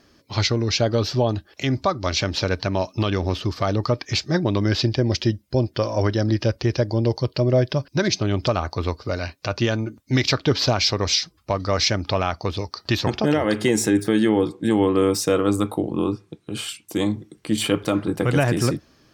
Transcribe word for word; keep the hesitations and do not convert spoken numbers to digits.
hasonlóság az van. Én Pakban sem szeretem a nagyon hosszú fájlokat, és megmondom őszintén, most így pont, ahogy említettétek, gondolkodtam rajta, nem is nagyon találkozok vele. Tehát ilyen még csak több százsoros Pakgal sem találkozok. Ti szoktatok? Hát, rá vagy kényszerítve, hogy jól, jól szervezd a kódod, és ilyen kisebb templéteket készít.